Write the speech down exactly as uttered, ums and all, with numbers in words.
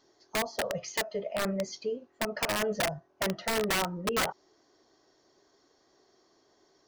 also accepted amnesty from Carranza and turned down Villa.